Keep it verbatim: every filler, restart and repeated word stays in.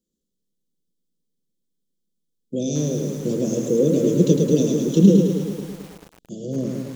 Wow, là vợ của đại diện Quốc Tân Thần là bạn chính luôn. Ồ.